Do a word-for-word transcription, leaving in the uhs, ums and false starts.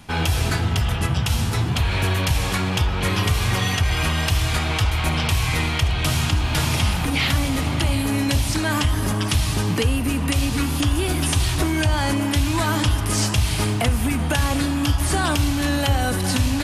Baby, baby, he is running wild. Everybody needs some love tonight.